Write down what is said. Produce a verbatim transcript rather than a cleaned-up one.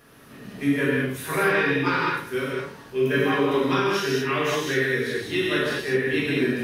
die dem freien Markt und dem automatischen Ausweg des jeweils ergebenen